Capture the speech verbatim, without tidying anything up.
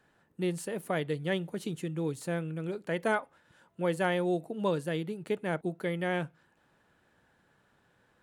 nên sẽ phải đẩy nhanh quá trình chuyển đổi sang năng lượng tái tạo. Ngoài ra, e u cũng mở ra ý định kết nạp Ukraine.